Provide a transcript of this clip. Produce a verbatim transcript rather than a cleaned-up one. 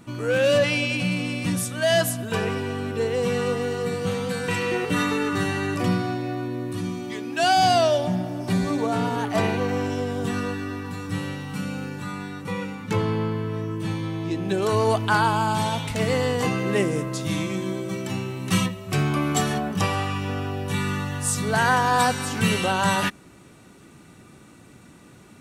graceless lady. You know who I am. You know I can't let you slide through my